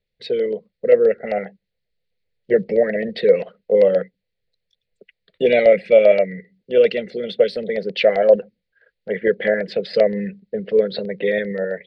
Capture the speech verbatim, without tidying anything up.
to whatever kind of you're born into, or, you know, if um, you're like influenced by something as a child, like if your parents have some influence on the game, or